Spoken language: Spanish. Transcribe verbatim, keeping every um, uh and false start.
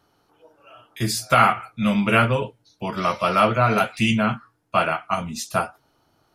Está nombrado por la palabra latina para amistad.